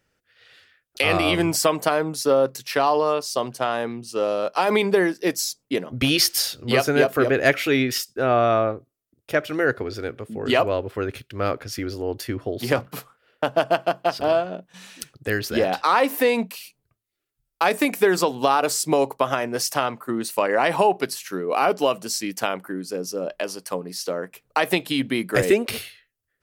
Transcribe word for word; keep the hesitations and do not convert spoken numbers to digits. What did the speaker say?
And um, even sometimes uh, T'Challa, sometimes, uh, I mean, there's, it's, you know. Beast was yep, in yep, it for yep. a bit. Actually, uh, Captain America was in it before yep. as well, before they kicked him out because he was a little too wholesome. Yep. So, there's that. Yeah, I think, I think there's a lot of smoke behind this Tom Cruise fire. I hope it's true. I'd love to see Tom Cruise as a, as a Tony Stark. I think he'd be great. I think...